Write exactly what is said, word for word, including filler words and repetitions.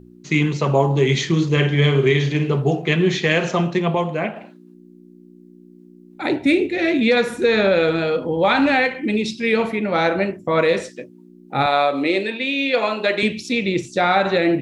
themes, about the issues that you have raised in the book. Can you share something about that? I think, uh, yes, uh, one at Ministry of Environment Forest, uh, mainly on the deep sea discharge and